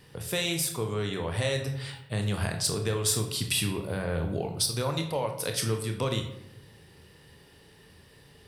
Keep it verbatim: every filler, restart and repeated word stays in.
face, cover your head and your hands. So they also keep you uh, warm. So the only part actually of your body